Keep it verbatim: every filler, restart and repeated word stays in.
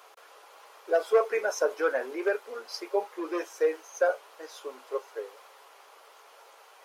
La sua prima stagione a Liverpool si conclude senza nessun trofeo.